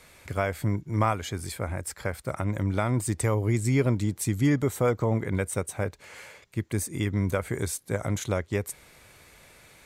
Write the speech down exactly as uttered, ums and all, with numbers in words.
greifen malische Sicherheitskräfte an im Land. Sie terrorisieren die Zivilbevölkerung. In letzter Zeit gibt es eben, dafür ist der Anschlag jetzt